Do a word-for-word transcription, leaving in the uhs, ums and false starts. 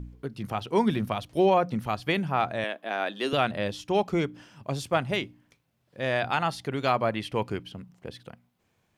din fars onkel, din fars bror, din fars ven har, er, er lederen af Storkøb, og så spørger han, hey, uh, Anders, skal du ikke arbejde i Storkøb som flæskesteg?